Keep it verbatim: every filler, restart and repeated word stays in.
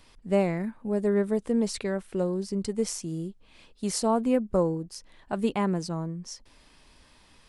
There, where the river Themiscira flows into the sea, he saw the abodes of the Amazons.